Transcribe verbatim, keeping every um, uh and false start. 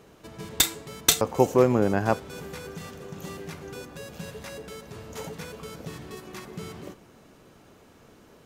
คลุกด้วยมือนะครับ